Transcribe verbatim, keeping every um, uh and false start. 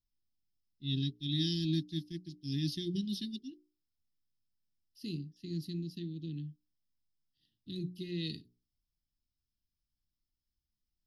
Y en la actualidad el Street Fighter todavía sigue viendo seis botones. Sí, siguen siendo seis botones. Aunque